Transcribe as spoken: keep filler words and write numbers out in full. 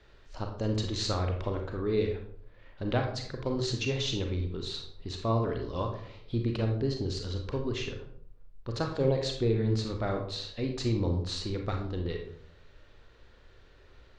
had then to decide upon a career, and acting upon the suggestion of Ebers, his father-in-law, he began business as a publisher. But after an experience of about eighteen months, he abandoned it.